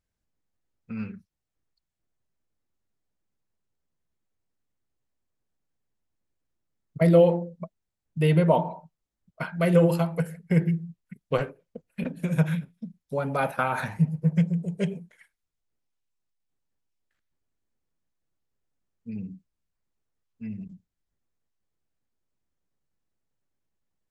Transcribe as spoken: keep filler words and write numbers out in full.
อืมไม่รู้ดีไม่บอกไม่รู้ครับกวนกวนบาทาอืมอืม